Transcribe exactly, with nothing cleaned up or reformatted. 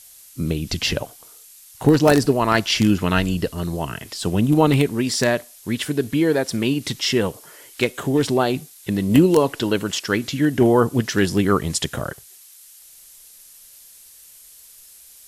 made to chill. Coors Light is the one I choose when I need to unwind. So when you want to hit reset, reach for the beer that's made to chill. Get Coors Light in the new look delivered straight to your door with Drizzly or Instacart.